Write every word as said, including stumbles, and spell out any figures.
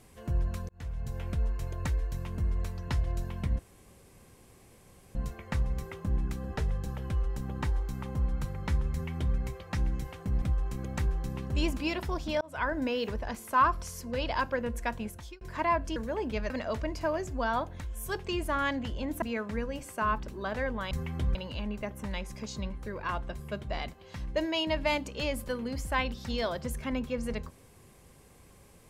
These beautiful heels are made with a soft suede upper that's got these cute cutout details. Really give it an open toe as well. Slip these on, the inside will be a really soft leather lining, and you've got some nice cushioning throughout the footbed. The main event is the loose side heel. It just kind of gives it a